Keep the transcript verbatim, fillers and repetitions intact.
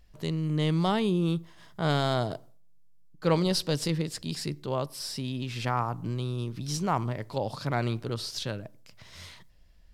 Ty nemají uh, kromě specifických situací žádný význam jako ochranný prostředek.